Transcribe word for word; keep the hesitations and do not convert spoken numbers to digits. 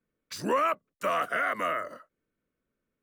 Drop the hammer!